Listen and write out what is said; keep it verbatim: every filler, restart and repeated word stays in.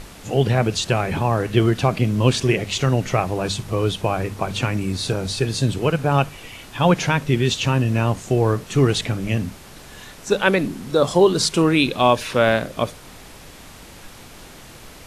Old habits die hard. They were talking mostly external travel, I suppose, by, by Chinese uh, citizens. What about how attractive is China now for tourists coming in? So, I mean, the whole story of, uh, of